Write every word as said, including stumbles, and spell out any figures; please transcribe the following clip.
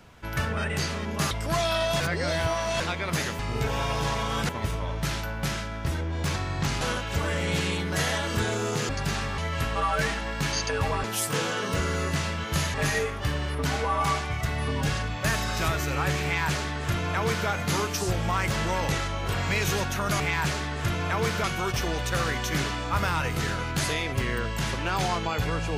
I gotta, I gotta make a phone call. The plane that looped. I still watch the loop. Hey, that does it. I've had it. Now we've got virtual Mike Rowe. May as well turn on hat. Now we've got virtual Terry too. I'm out of here. Same here. From now on, my virtual